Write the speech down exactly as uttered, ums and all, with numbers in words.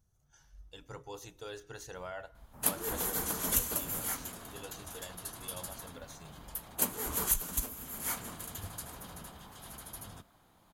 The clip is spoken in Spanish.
El propósito es preservar muestras representativas de los diferentes biomas en Brasil.